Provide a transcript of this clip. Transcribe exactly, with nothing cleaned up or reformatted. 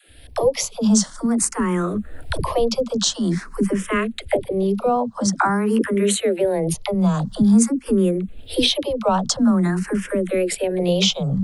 Oakes, in his fluent style, acquainted the chief with the fact that the Negro was already under surveillance and that, in his opinion, he should be brought to Mona for further examination.